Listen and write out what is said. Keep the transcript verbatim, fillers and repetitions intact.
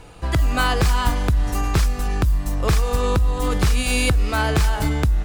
My life, oh dear, my life.